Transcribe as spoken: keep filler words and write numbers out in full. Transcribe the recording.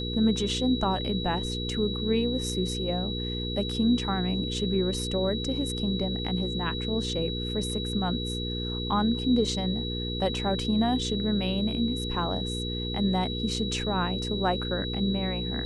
the magician thought it best to agree with Soussio that King Charming should be restored to his kingdom and his natural shape for six months, on condition that Troutina should remain in his palace and that he should try to like her and marry her.